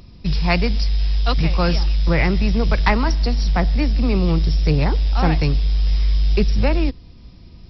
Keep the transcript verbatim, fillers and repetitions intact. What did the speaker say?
headed okay, because yeah. we're M Ps. No, but I must justify. Please give me a moment to say yeah? something. Right. It's very...